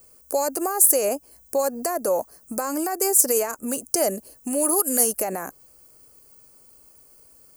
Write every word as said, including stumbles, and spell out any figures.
ᱯᱚᱫᱢᱟ ᱥᱮ ᱯᱚᱫᱽᱫᱟ ᱫᱚ ᱵᱟᱝᱞᱟᱫᱮᱥ ᱨᱮᱭᱟᱜ ᱢᱤᱫᱴᱟᱝ ᱢᱩᱬᱩᱫ ᱱᱟᱹᱭ ᱠᱟᱱᱟ।